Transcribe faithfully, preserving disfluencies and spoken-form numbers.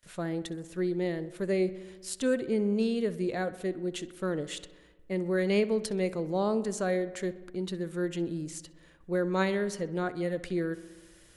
replying to the three men, for they stood in need of the outfit which it furnished, and were enabled to make a long-desired trip into the Virgin East, where miners had not yet appeared.